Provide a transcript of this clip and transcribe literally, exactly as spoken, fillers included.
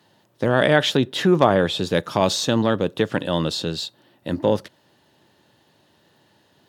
There are actually two viruses that cause similar but different illnesses, and both